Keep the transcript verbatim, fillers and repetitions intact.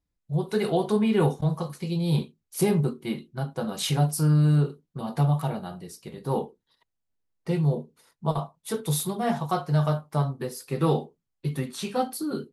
本当にオートミールを本格的に全部ってなったのはしがつの頭からなんですけれど、でも、まあ、ちょっとその前測ってなかったんですけど、えっと、いちがつ